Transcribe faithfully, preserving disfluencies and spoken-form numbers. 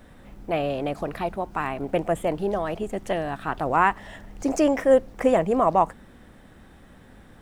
ในในคนไข้ทั่วไปมันเป็นเปอร์เซ็นต์ที่น้อยที่จะเจอค่ะแต่ว่าจริงๆคือคืออย่างที่หมอบอก